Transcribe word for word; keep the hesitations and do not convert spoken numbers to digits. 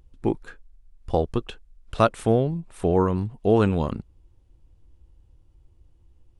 book, pulpit, platform, forum, all in one.